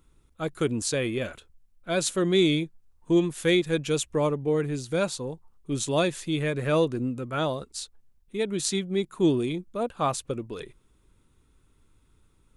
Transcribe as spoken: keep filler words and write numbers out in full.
I couldn't say yet. As for me, whom fate had just brought aboard his vessel, whose life he had held in the balance, he had received me coolly but hospitably.